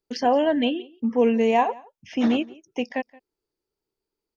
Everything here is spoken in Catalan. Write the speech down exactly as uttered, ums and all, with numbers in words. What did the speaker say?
Qualsevol anell booleà finit té característiques.